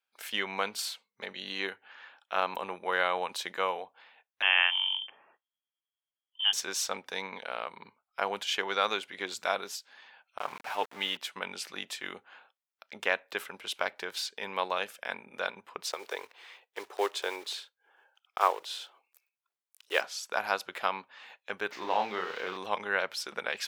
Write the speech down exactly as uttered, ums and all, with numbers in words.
few months, maybe a year, um, on where I want to go. This is something um, I want to share with others, because that has um, helped me tremendously to get different perspectives in my life and then put something important out. Yes, that has become a bit longer, a longer episode than I expected.